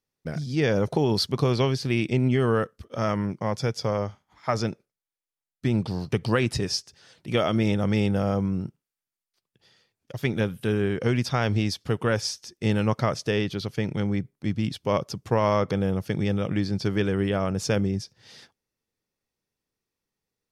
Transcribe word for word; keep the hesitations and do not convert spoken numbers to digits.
that. Yeah, of course, because obviously in Europe, um, Arteta hasn't been gr- the greatest. You get what I mean? I mean, um, I think that the only time he's progressed in a knockout stage was, I think, when we, we beat Sparta Prague, and then I think we ended up losing to Villarreal in the semis.